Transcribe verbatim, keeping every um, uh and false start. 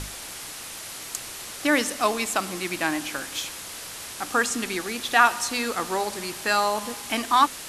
There is always something to be done in church. A person to be reached out to, a role to be filled, and often